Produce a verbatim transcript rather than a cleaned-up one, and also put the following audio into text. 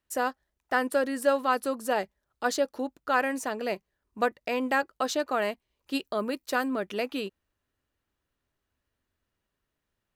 चा तांचो रिझव वाचोंक जाय अशें खूब कारण सांगलें बट एंडाक अशें कळ्ळें की अमीत शान म्हटलें की